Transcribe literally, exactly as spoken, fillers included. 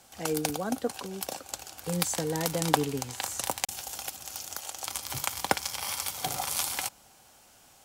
I want to cook ensaladang bilis.